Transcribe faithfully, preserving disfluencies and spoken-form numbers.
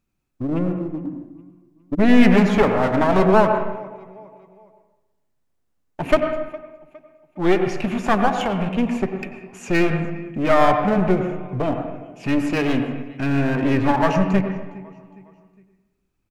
Oui, oui, bien sûr, Ragnar Lodbrok. En fait, oui, ce qu'il faut savoir sur Vikings, c'est que c'est, il y a plein de, bon, c'est une série, euh, ils ont rajouté